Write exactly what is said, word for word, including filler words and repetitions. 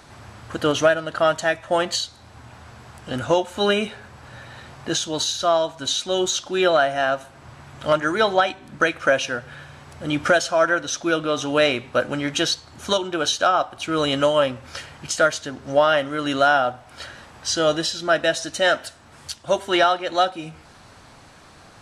Put those right on the contact points, and hopefully this will solve the slow squeal I have under real light brake pressure. When you press harder, the squeal goes away, but when you're just floating to a stop, it's really annoying. It starts to whine really loud. So this is my best attempt. Hopefully I'll get lucky.